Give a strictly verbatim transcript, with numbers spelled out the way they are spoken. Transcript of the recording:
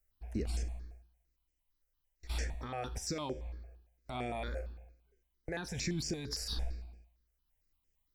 Yes. Uh, so, uh, Massachusetts